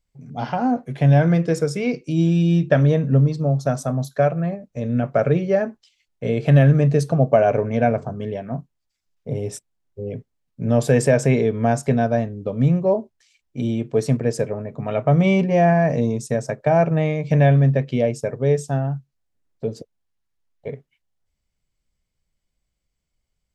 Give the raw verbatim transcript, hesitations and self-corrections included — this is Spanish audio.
Ajá, generalmente es así y también lo mismo, o sea, asamos carne en una parrilla, eh, generalmente es como para reunir a la familia, ¿no? Este, no sé, se hace más que nada en domingo y pues siempre se reúne como la familia, eh, se asa carne, generalmente aquí hay cerveza, entonces, eh,